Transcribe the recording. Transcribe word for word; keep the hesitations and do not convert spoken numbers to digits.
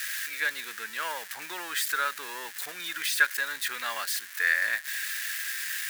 기간이거든요. 번거로우시더라도 공이로 시작되는 전화 왔을 때